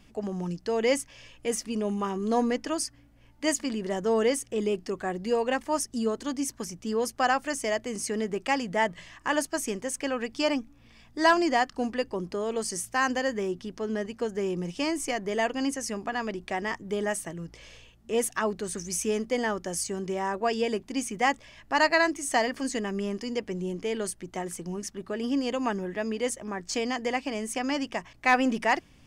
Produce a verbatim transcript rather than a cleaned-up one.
como monitores, esfigmomanómetros, desfibradores, electrocardiógrafos y otros dispositivos para ofrecer atenciones de calidad a los pacientes que lo requieren. La unidad cumple con todos los estándares de equipos médicos de emergencia de la Organización Panamericana de la Salud. Es autosuficiente en la dotación de agua y electricidad para garantizar el funcionamiento independiente del hospital, según explicó el ingeniero Manuel Ramírez Marchena de la Gerencia Médica. Cabe indicar